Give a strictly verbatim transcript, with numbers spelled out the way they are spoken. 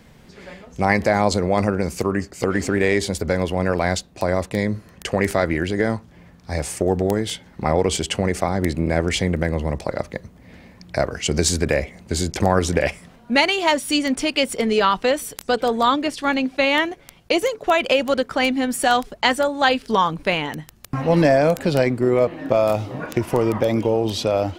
nine thousand one hundred thirty-three days since the Bengals won their last playoff game, twenty-five years ago. I have four boys. My oldest is twenty-five. He's never seen the Bengals win a playoff game, ever. So this is the day. This is tomorrow's the day. Many have season tickets in the office, but the longest-running fan isn't quite able to claim himself as a lifelong fan. Well, no, because I grew up uh, before the Bengals uh,